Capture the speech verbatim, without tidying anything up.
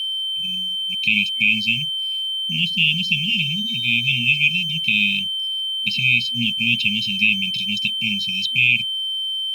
eh, lo que ellos piensan. No está, no está mal, ¿no? Porque, bueno, es verdad, ¿no? Que, que sí uno aprovecha más el día mientras no está, uno se despierta.